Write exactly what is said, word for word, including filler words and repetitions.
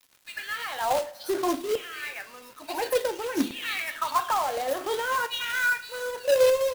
เป็นนั่นแหละแล้วคือเขาขี้อายอ่ะมึงเขาไม่เคยเจอฝรั่งขี้อายเขามาก่อนเลยแล้วเขาน่ารักมาก